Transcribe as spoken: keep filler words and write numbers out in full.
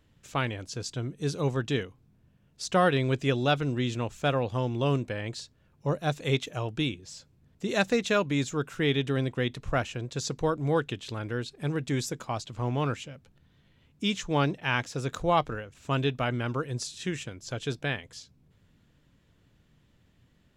finance system is overdue, starting with the eleven regional Federal Home Loan Banks, or F H L Bs. The F H L Bs were created during the Great Depression to support mortgage lenders and reduce the cost of home ownership. Each one acts as a cooperative funded by member institutions such as banks.